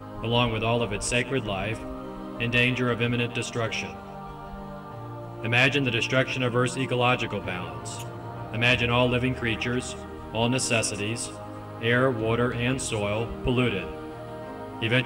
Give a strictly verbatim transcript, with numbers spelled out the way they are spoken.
along with all of its sacred life, in danger of imminent destruction. Imagine the destruction of Earth's ecological balance. Imagine all living creatures, all necessities, air, water, and soil polluted. Eventually